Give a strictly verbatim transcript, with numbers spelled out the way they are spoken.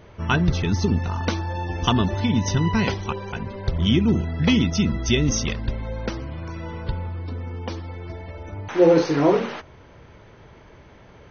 安全送达，他们配枪带款，一路历尽艰险。我想